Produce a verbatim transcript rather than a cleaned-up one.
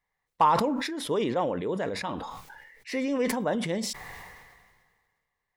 把头之所以让我留在了上头，是因为他完全